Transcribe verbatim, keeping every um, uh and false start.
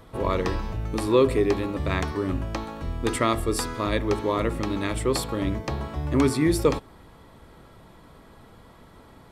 water was located in the back room. The trough was supplied with water from the natural spring and was used the